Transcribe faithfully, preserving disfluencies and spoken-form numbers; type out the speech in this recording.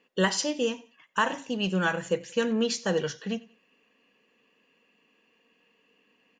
La serie ha recibido una recepción mixta de los críticos.